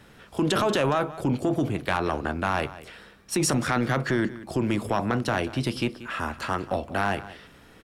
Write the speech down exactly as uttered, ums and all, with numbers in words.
คุณจะเข้าใจว่าคุณควบคุมเหตุการณ์เหล่านั้นได้สิ่งสำคัญครับคือคุณมีความมั่นใจที่จะคิดหาทางออกได้